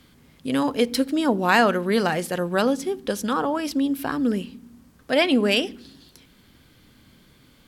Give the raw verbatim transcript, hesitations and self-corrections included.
You know, it took me a while to realize that a relative does not always mean family. But anyway,